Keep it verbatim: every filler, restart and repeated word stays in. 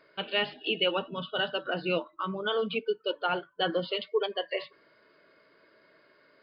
metres i deu atmosferes de pressió, amb una longitud total de dos-cents quaranta-tres